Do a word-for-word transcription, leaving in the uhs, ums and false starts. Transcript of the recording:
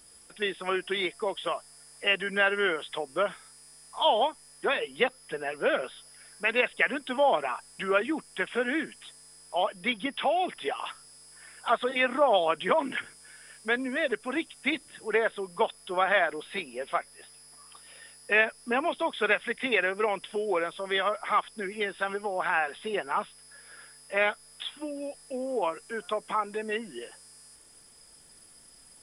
Vi som var ute och gick också. Är du nervös, Tobbe? Ja, jag är jättenervös. Men det ska du inte vara. Du har gjort det förut. Ja, digitalt ja. Alltså i radion. Men nu är det på riktigt. Och det är så gott att vara här och se er faktiskt. Eh, men jag måste också reflektera över de två åren som vi har haft nu sedan vi var här senast. Eh, två år utav pandemi.